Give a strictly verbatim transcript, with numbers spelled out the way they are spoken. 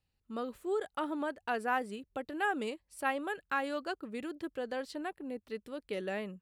मग़फ़ूर अहमद अज़ाज़ी पटनामे साइमन आयोगक विरुद्ध प्रदर्शनक नेतृत्व कयलनि।